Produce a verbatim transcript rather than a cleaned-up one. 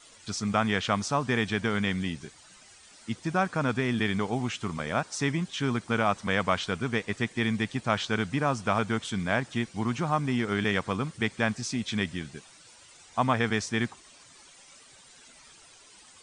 açısından yaşamsal derecede önemliydi. İktidar kanadı ellerini ovuşturmaya, sevinç çığlıkları atmaya başladı ve eteklerindeki taşları biraz daha döksünler ki, vurucu hamleyi öyle yapalım, beklentisi içine girdi. Ama hevesleri